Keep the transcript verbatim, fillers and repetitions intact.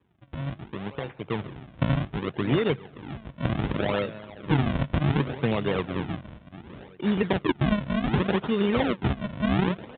Михаил потом в это верит, помогает людям. И любопытно, обратил внимание,